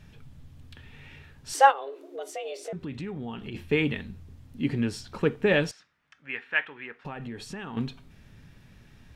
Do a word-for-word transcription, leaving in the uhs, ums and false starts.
So, let's say you simply do want a fade-in. You can just click this, the effect will be applied to your sound,